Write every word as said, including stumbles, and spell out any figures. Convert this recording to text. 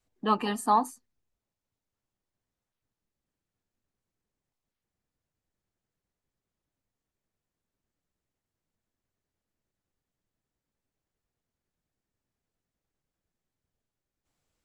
Dans quel sens?